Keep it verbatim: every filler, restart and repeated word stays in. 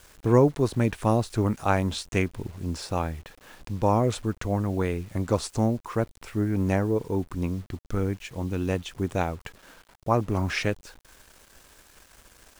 The rope was made fast to an iron staple inside. The bars were torn away, and Gaston crept through the narrow opening to perch on the ledge without, while Blanchette